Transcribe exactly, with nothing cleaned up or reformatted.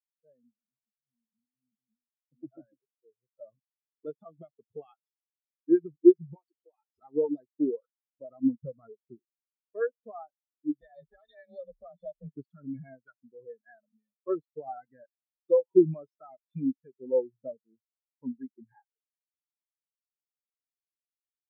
All right, so let's talk about the plots. There's a, there's a bunch of plots. I wrote like four, but I'm gonna tell about it two. First plot, we got. If y'all got any other plots I think this tournament has, I can go ahead and add them in. First plot, I got Goku must stop King Piccolo's double from wreaking havoc.